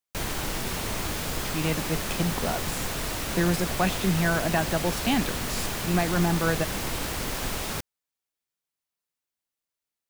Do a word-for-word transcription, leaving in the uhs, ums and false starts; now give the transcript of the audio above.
treated with kid gloves. There was a question here about double standards. You might remember that